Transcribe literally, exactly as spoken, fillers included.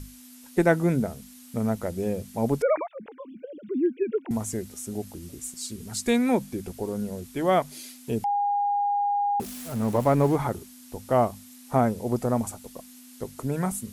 武田軍団の中で、まあ、おぶた組ませるとすごくいいですし、まあ、四天王っていうところにおいては、えー、あの馬場信春とか、はい、おぶとらまさとかと組みますの